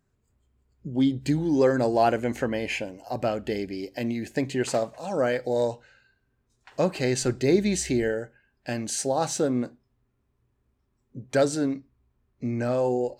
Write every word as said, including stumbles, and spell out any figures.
we do learn a lot of information about Davy, and you think to yourself, all right, well, okay, so Davy's here, and Slauson doesn't know